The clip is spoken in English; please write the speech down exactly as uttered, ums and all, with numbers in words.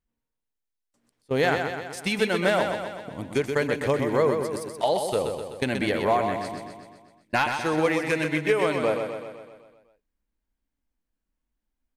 So yeah, yeah. Stephen Amell, a good friend of Cody Rhodes, is also going to be at Raw next week. Not sure what he's going to be doing, but